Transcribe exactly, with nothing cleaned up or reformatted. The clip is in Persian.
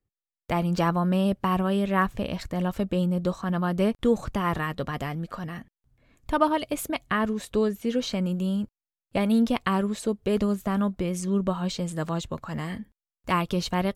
در این جوامع برای رفع اختلاف بین دو خانواده دختر رد و بدل میکنن. تا به حال اسم عروس دزدی رو شنیدین؟ یعنی اینکه عروس رو بدزدن و به زور باهاش ازدواج بکنن. در کشور